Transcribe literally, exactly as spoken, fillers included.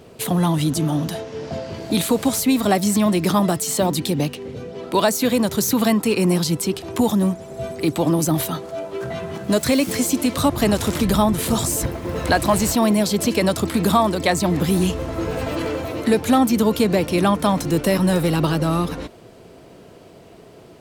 font l'envie du monde. Il faut poursuivre la vision des grands bâtisseurs du Québec pour assurer notre souveraineté énergétique pour nous et pour nos enfants. Notre électricité propre est notre plus grande force. La transition énergétique est notre plus grande occasion de briller. Le plan d'Hydro-Québec et l'entente de Terre-Neuve et Labrador